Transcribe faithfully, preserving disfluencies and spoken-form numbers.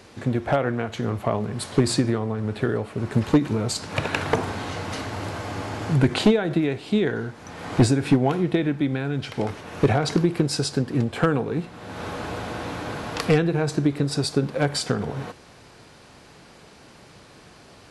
You can do pattern matching on file names. Please see the online material for the complete list. The key idea here is that if you want your data to be manageable, it has to be consistent internally, and it has to be consistent externally.